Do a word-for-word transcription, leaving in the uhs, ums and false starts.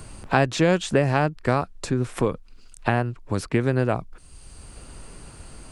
I judged they had got to the foot, and was giving it up.